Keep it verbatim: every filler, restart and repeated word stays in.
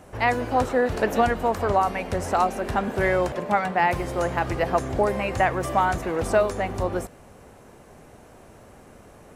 agriculture, but it's wonderful for lawmakers to also come through. The Department of Ag is really happy to help coordinate that response. We were so thankful to